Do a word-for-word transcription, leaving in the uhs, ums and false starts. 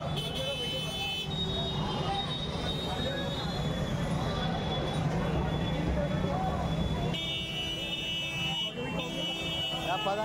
पता